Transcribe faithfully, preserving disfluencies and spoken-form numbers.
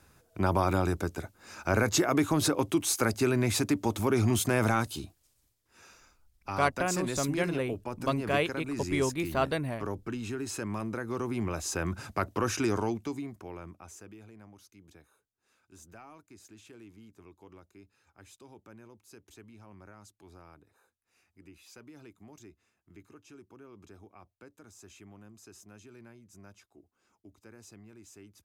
Nabádal je Petr. Radši, abychom se odtud ztratili, než se ty potvory hnusné vrátí. काटा नु समझण लई बंकाई एक उपयोगी साधन है. Proplížili se mandragorovým lesem, pak prošli routovým polem a seběhli na mořský břeh. Z dálky slyšeli vít vlkodlaky, až z toho Penelopce přebíhal mráz po zádech. Když seběhli k moři, vykročili podél břehu a Petr se Šimonem se snažili najít značku, u které se měli sejít s